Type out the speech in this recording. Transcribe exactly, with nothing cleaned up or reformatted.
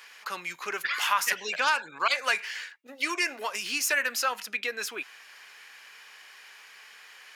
outcome you could have possibly gotten, right? Like, you didn't want, he said it himself to begin this week.